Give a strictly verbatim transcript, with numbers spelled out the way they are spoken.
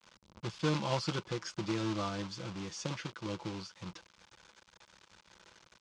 The film also depicts the daily lives of the eccentric locals and